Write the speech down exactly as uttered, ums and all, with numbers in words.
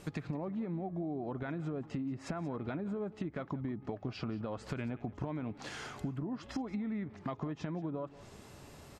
Tehnologije mogu organizovati i samoorganizovati kako bi pokušali da ostvare neku promenu u društvu ili, ako već ne mogu da